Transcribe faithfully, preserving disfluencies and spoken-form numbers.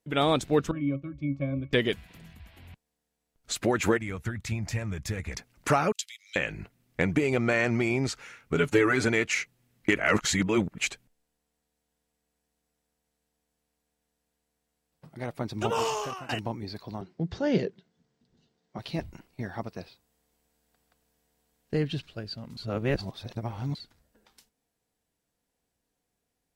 Keep it on Sports Radio thirteen ten, The Ticket. Sports Radio thirteen ten, The Ticket. Proud to be men. And being a man means that if there is an itch, it actually bleached. I gotta find some bump, gotta find some bump music. Hold on. We'll play it. I can't. Here, how about this? Dave, just play something. So, yes.